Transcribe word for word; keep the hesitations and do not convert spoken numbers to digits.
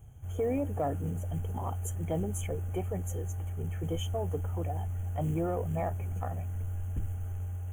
Period gardens and plots demonstrate differences between traditional Dakota and Euro-American farming.